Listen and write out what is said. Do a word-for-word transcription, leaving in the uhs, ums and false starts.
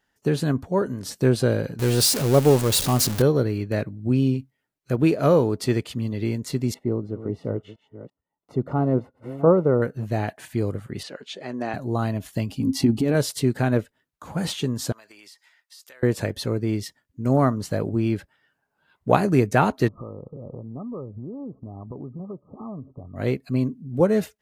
there's an importance, there's a there's a, a level of responsibility that we that we owe to the community and to these fields of research to kind of further that field of research and that line of thinking, to get us to kind of question some of these stereotypes or these norms that we've widely adopted for a number of years now, but we've never challenged them, right? I mean, what if